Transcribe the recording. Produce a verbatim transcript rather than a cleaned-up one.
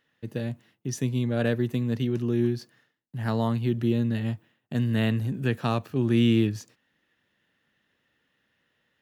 right there. He's thinking about everything that he would lose and how long he would be in there. And then the cop leaves.